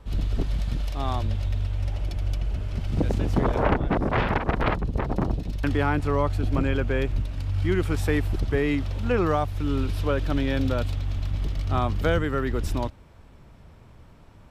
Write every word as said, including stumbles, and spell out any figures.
Um, and behind the rocks is Manila Bay. Beautiful, safe bay, little rough, little swell coming in, but uh, very, very good snorkel.